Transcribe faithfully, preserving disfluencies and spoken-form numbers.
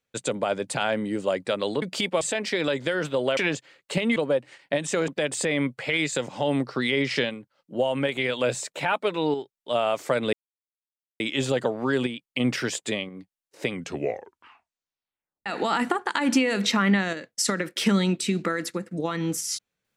system by the time you've like done a little, you keep up, essentially like there's the leverage is, can you a little bit? And so it's that same pace of home creation while making it less capital uh, friendly is like a really interesting thing to watch. Yeah, well, I thought the idea of China sort of killing two birds with one